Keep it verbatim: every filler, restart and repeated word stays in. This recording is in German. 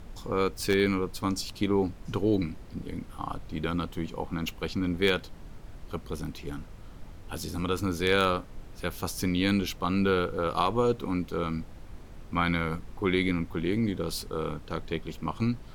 äh, zehn oder zwanzig Kilo Drogen in irgendeiner Art, die dann natürlich auch einen entsprechenden Wert repräsentieren. Also ich sag mal, das ist eine sehr, sehr faszinierende, spannende äh, Arbeit und ähm, meine Kolleginnen und Kollegen, die das äh, tagtäglich machen,